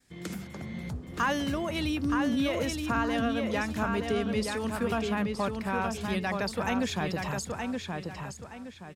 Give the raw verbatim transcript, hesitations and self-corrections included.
Hallo ihr Lieben, Hallo, hier ihr ist Lieben. Fahrlehrerin hier Bianca mit dem Mission Führerschein Podcast. Vielen Dank, dass du eingeschaltet hast.